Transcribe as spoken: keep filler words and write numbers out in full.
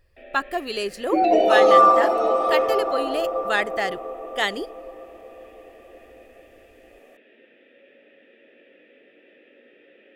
పక్క విలేజ్లో వాళ్ళంతా కట్టెల పొయ్యిలే వాడతారు కానీ